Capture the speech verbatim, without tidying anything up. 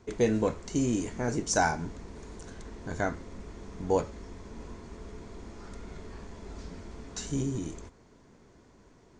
เป็นบทที่ห้าสิบสามนะครับบทที่